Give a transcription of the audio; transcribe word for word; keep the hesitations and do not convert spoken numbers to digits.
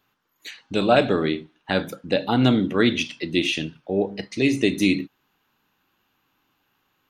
The library have the unabridged edition, or at least they did.